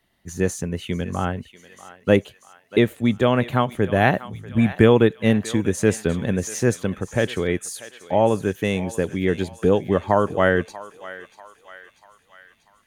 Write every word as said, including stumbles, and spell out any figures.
exists in the human mind. Like, if we don't account for that, we build it into the system, and the system perpetuates all of the things that we are just built, we're hardwired